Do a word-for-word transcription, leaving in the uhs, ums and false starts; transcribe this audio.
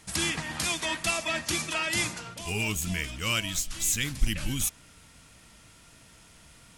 Eu não tava te traindo. Os melhores sempre buscam